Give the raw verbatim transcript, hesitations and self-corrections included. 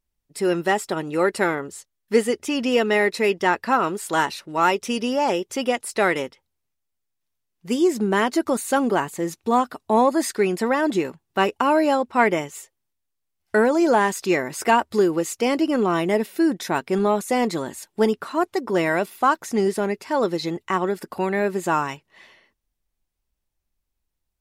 To invest on your terms, visit tdameritrade.com slash YTDA to get started. These magical sunglasses block all the screens around you by Ariel Pardes. Early last year, Scott Blue was standing in line at a food truck in Los Angeles when he caught the glare of Fox News on a television out of the corner of his eye.